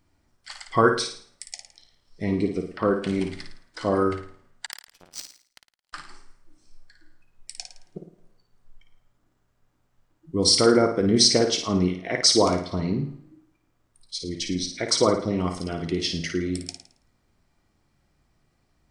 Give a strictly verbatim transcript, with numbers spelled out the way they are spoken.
part and give the part name car. We'll start up a new sketch on the X Y plane. So we choose X Y plane off the navigation tree.